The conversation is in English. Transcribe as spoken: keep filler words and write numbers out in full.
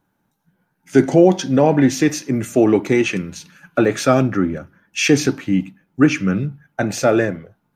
The court normally sits in four locations: Alexandria, Chesapeake, Richmond, and Salem.